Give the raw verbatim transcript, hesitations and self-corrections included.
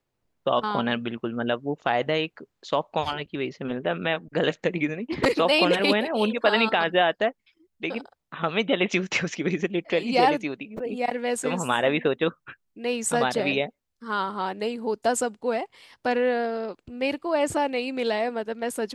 Soft हाँ। Corner बिल्कुल, मतलब वो फायदा एक सॉफ्ट कॉर्नर की वजह से मिलता है। मैं गलत तरीके से नहीं, सॉफ्ट नहीं कॉर्नर वो है ना, नहीं। उनके पता नहीं कहाँ हाँ। से आता है, लेकिन हमें जेलेसी होती है उसकी वजह से, लिटरली यार, जेलेसी होती है कि भाई यार वैसे तुम हमारा स- भी सोचो, नहीं, सच हमारा है। भी है। हाँ हाँ, नहीं होता सबको है। पर अ, मेरे को ऐसा नहीं मिला है, मतलब मैं सच